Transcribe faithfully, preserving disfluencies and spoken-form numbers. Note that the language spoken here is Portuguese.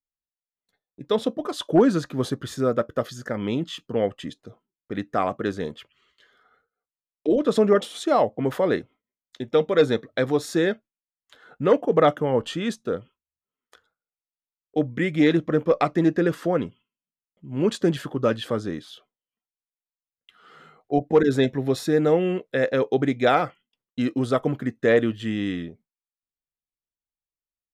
Então são poucas coisas que você precisa adaptar fisicamente para um autista, pra ele estar lá presente. Outras são de ordem social, como eu falei. Então, por exemplo, é você não cobrar que um autista obrigue ele, por exemplo, a atender telefone. Muitos têm dificuldade de fazer isso. Ou, por exemplo, você não, eh eh, obrigar e usar como critério de